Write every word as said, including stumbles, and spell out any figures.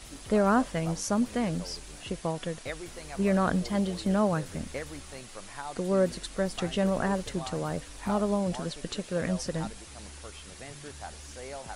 There are things, some things, she faltered, you're not intended to know, I think. The words expressed her general attitude to life, not alone to this particular incident.